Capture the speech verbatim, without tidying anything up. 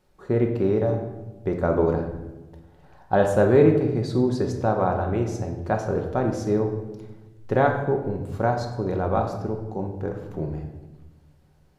mujer que era pecadora. Al saber que Jesús estaba a la mesa en casa del fariseo, trajo un frasco de alabastro con perfume.